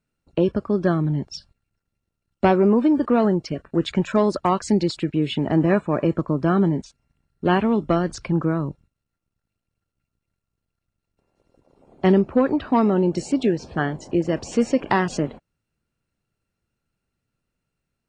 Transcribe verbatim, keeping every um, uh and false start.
Apical dominance. By removing the growing tip, which controls auxin distribution and therefore apical dominance, lateral buds can grow. An important hormone in deciduous plants is abscisic acid.